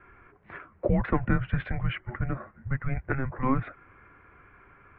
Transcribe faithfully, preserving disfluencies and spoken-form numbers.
Courts sometimes distinguish between, a, between an employer's